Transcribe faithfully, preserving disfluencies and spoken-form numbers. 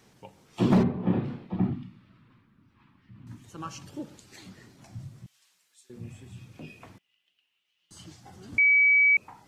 Bon. Ça marche trop. C'est